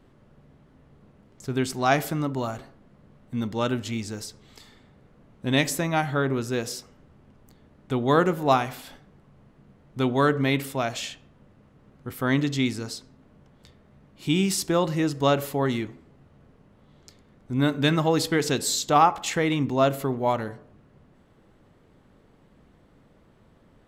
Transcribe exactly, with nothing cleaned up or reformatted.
So there's life in the blood, in the blood of Jesus. The next thing I heard was this: the word of life, the word made flesh, referring to Jesus, he spilled his blood for you. And then the Holy Spirit said, stop trading blood for water.